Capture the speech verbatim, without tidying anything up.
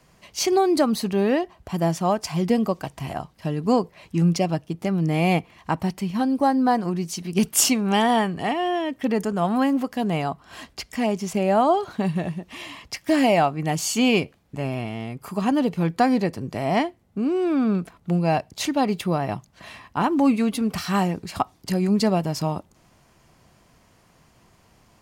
신혼 점수를 받아서 잘 된 것 같아요. 결국 융자 받기 때문에 아파트 현관만 우리 집이겠지만 아, 그래도 너무 행복하네요. 축하해 주세요. 축하해요, 미나 씨. 네, 그거 하늘의 별 따기라던데. 음, 뭔가 출발이 좋아요. 아, 뭐 요즘 다 저 융자 받아서